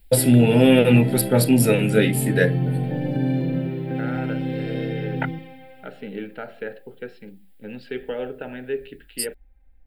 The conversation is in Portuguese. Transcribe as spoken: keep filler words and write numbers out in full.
próximo ano, para os próximos anos aí, se der. Cara, é... assim, ele tá certo porque assim, eu não sei qual era o tamanho da equipe que ia